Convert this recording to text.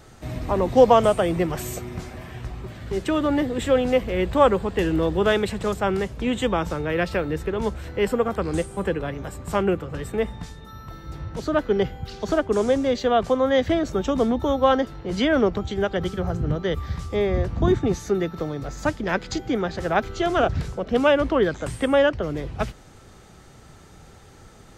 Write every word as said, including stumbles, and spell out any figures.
あの交番のあたりに出ます。ちょうどね後ろにね、えー、とあるホテルのご代目社長さんね、ユーチューバーさんがいらっしゃるんですけども、えー、その方のねホテルがあります。サンルートですね。おそらくね、おそらく路面電車はこのねフェンスのちょうど向こう側ね ジェイアール の土地の中でできるはずなので、えー、こういう風に進んでいくと思います。さっきね空き地って言いましたけど、空き地はまだ手前の通りだった手前だったので、